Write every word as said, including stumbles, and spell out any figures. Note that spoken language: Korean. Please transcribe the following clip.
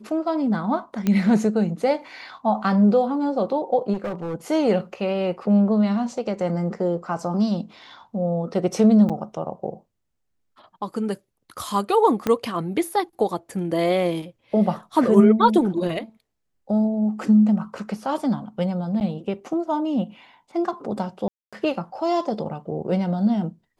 풍선이 나와? 딱 이래 가지고 인제 어 안도하면서도 '어 이거 뭐지?' 이렇게 궁금해하시게 되는 그 과정이 어 되게 재밌는 것 같더라고. 아 근데 가격은 그렇게 안 비쌀 것 같은데 어 막 한 얼마 근 정도 해? 어 근데 막 그렇게 싸진 않아. 왜냐면은 이게 풍선이 생각보다 좀 크기가 커야 되더라고. 왜냐면은